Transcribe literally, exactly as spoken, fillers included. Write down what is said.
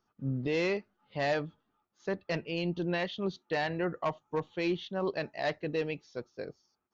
They have set an international standard of professional and academic success.